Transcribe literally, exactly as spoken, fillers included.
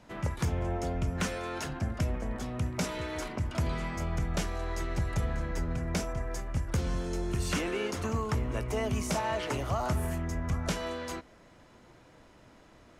Le ciel est doux, l'atterrissage est rough.